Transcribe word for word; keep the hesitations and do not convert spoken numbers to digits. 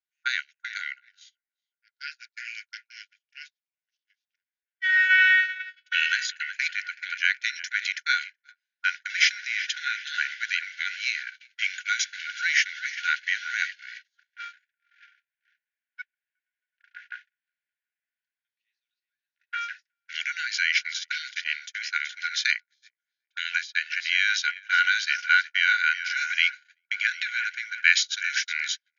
Thales completed the project in twenty twelve and commissioned the entire line within one year, in close collaboration with Latvian Railway. Modernization started in two thousand six. Thales engineers and planners in Latvia and Germany began developing the best solutions